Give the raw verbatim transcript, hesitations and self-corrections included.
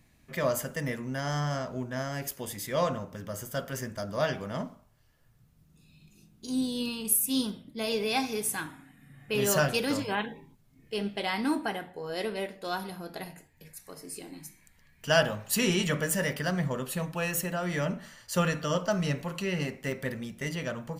Que vas a tener una, una exposición o pues vas a estar presentando algo, ¿no? Y sí, la idea es esa, pero quiero Exacto. llegar temprano para poder ver todas las otras ex- exposiciones. Claro, sí, yo pensaría que la mejor opción puede ser avión, sobre todo también porque te permite llegar un poquito